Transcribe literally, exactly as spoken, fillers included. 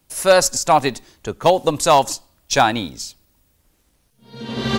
first started to call themselves Chinese.